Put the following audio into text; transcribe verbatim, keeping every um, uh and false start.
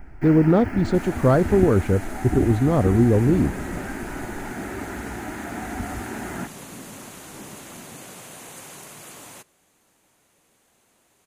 There would not be such a cry for worship if it was not a real need.